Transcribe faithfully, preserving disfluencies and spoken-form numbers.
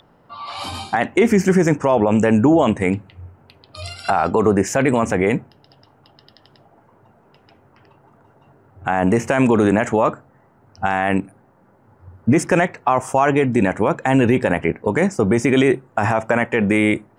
And if you're still facing problem, then do one thing. Uh, go to the setting once again. And this time go to the network and disconnect or forget the network and reconnect it. Okay, so basically I have connected the